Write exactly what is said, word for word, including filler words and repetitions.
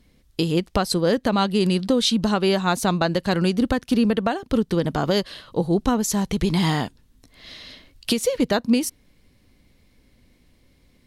එහෙත් පසුව තමාගේ නිර්දෝෂී භාවය හා සම්බන්ධ කරුණු ඉදිරිපත් කිරීමට බලාපොරොත්තු වන බව ඔහු පවසා තිබෙන. කෙසේ වෙතත් මේ